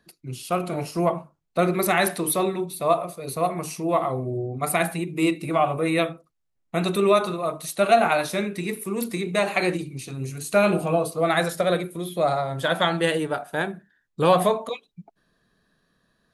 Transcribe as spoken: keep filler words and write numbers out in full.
مش شرط مشروع، تارجت مثلا عايز توصل له، سواء في سواء مشروع او مثلا عايز تجيب بيت، تجيب عربيه. فانت طول الوقت تبقى بتشتغل علشان تجيب فلوس تجيب بيها الحاجه دي، مش مش بتشتغل وخلاص لو انا عايز اشتغل اجيب فلوس ومش عارف اعمل بيها ايه بقى، فاهم؟ اللي هو افكر.